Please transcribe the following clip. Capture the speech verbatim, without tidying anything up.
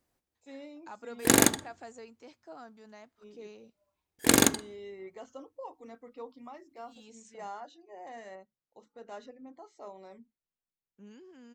Sim, Aproveitando sim. para fazer o intercâmbio, né, porque E, e gastando pouco, né? Porque o que mais gasta assim, em isso. viagem é hospedagem e alimentação, né? Uhum.